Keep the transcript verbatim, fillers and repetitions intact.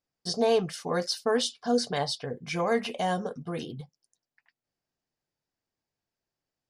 It was named for its first postmaster, George M. Breed.